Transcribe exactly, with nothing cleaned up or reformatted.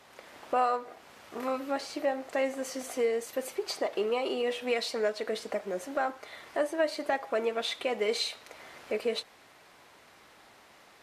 Bo, bo właściwie to jest dosyć specyficzne imię i już wyjaśnię, dlaczego się tak nazywa. Nazywa się tak, ponieważ kiedyś, jak jeszcze